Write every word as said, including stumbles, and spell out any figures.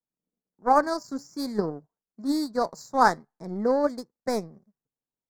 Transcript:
Ronald Susilo Lee Yock Suan and Loh Lik Peng